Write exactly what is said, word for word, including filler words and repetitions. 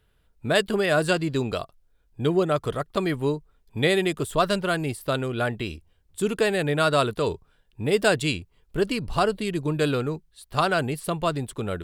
మే తుమ్హే ఆజాదీ దూంగా, నువ్వు నాకు రక్తం ఇవ్వు, నేను నీకు స్వాతంత్ర్యాన్ని ఇస్తాను లాంటి చురుకైన నినాదాలతో నేతాజీ ప్రతి భారతీయుడి గుండెల్లోనూ స్థానాన్ని సంపాదించుకున్నాడు.